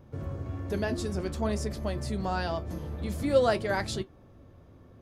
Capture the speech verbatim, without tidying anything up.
dimensions of a twenty-six point two mile, you feel like you're actually